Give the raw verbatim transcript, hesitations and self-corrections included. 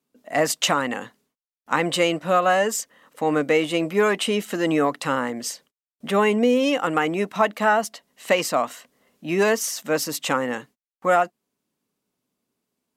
as China. I'm Jane Perlez, former Beijing bureau chief for The New York Times. Join me on my new podcast, Face Off, U S versus China, where I'll